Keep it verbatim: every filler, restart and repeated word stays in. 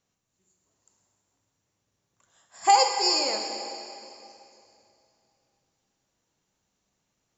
happy